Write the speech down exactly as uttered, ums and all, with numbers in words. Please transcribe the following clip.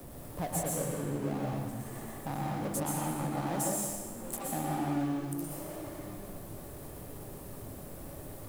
Pet sitter who uh, uh, looks after my guys. Um,